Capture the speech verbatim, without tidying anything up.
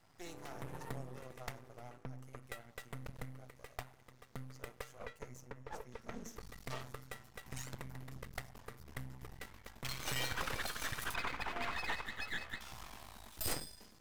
being high is one a little high, but I, I can't guarantee anything about that. So, showcasing speed glasses.